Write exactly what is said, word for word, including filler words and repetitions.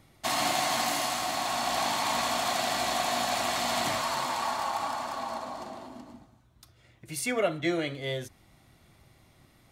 If you see what I'm doing is